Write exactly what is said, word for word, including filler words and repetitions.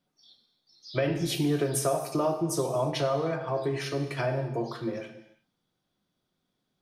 Wenn ich mir den Saftladen so anschaue, habe ich schon keinen Bock mehr.